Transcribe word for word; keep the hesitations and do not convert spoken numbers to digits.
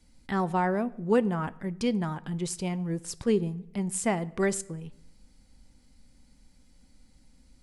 Elvira would not or did not understand Ruth's pleading and said briskly,